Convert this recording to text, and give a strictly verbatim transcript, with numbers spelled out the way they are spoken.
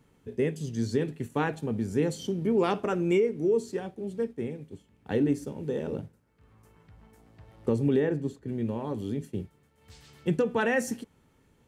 detentos, dizendo que Fátima Bezerra subiu lá para negociar com os detentos a eleição dela, com as mulheres dos criminosos, enfim. Então parece que